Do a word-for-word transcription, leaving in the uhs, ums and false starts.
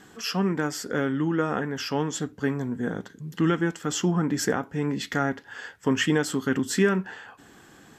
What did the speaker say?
schon, dass äh, Lula eine Chance bringen wird. Lula wird versuchen, diese Abhängigkeit von China zu reduzieren.